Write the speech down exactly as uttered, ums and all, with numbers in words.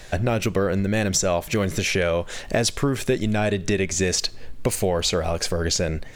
Nigel Burton, the man himself, joins the show as proof that United did exist before Sir Alex Ferguson.